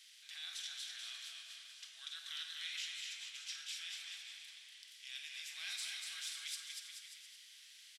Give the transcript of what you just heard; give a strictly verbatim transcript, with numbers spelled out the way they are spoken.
pastors have toward their congregation, toward their church family. And in these last few verses, we